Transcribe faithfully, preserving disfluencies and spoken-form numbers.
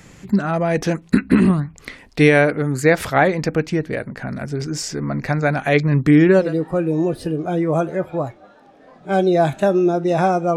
arbeite, der äh, sehr frei interpretiert werden kann. Also es ist, man kann seine eigenen Bilder